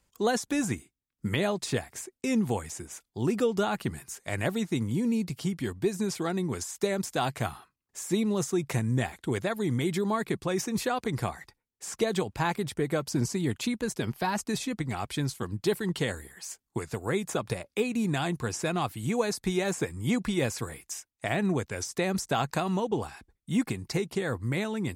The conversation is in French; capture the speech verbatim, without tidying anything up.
less busy. Mail checks, invoices, legal documents, and everything you need to keep your business running with Stamps dot com. Seamlessly connect with every major marketplace and shopping cart. Schedule package pickups and see your cheapest and fastest shipping options from different carriers. With rates up to eighty-nine percent off U S P S and U P S rates. And with the Stamps dot com mobile app, you can take care of mailing and